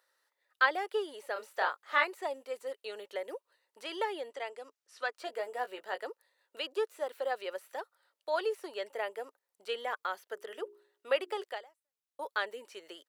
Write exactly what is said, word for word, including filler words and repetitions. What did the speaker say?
అలాగే ఈ సంస్థ హ్యాండ్ శానిటైజర్ యూనిట్లను జిల్లా యంత్రాంగం, స్వచ్ఛ గంగా విభాగం, విద్యుత్ సరఫరా వ్యవస్థ, పోలీసు యంత్రాంగం, జిల్లా ఆస్పత్రులు, మెడికల్ కళాశాలలకు అందించింది.